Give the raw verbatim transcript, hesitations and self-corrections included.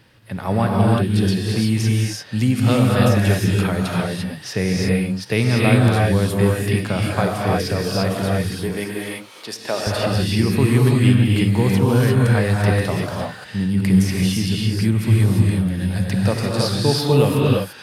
And I want you to just please leave her a message of encouragement, saying, staying alive is worth it, take a fight for yourself, life is worth living. Just tell her she's a beautiful human being. You can go through her entire TikTok and you can see she's a beautiful human being. And her TikToks are just so full of